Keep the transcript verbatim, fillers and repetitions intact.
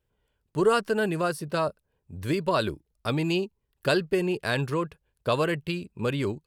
పురాతన నివాసిత ద్వీపాలు అమిని, కల్పేని ఆండ్రోట్, కవరట్టి మరియు